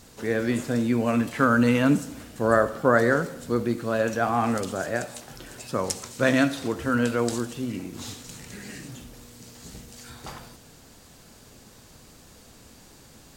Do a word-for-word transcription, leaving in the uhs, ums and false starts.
If you have anything you want to turn in for our prayer, we'll be glad to honor that. So, Vance, we'll turn it over to you.